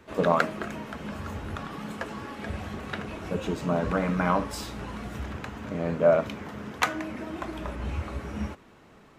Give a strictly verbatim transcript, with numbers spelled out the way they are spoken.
put on, such as my RAM mounts and uh,